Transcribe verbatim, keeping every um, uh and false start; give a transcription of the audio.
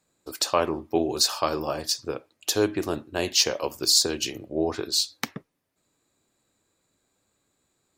of tidal bores highlight the turbulent nature of the surging waters.